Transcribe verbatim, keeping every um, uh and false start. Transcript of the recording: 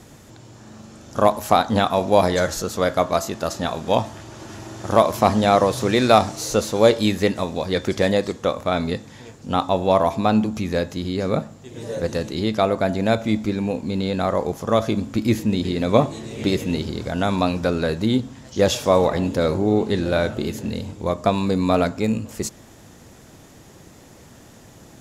Ra'fahnya Allah ya sesuai kapasitasnya Allah, ra'fahnya Rasulillah sesuai izin Allah. Ya bedanya itu dok, paham ya? Nah Allah Rahman itu bidzatihi apa? Bidzatihi. Kalau Kanjeng Nabi bil mu'minina raufur rahim biiznihi napa? Biiznihi. Karena mangdalladzi yashfa'u indahu illa biiznihi. Wa kam mim malakin fis